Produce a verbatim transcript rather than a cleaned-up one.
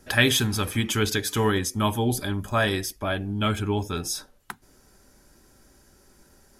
adaptations of futuristic stories, novels, and plays by noted authors.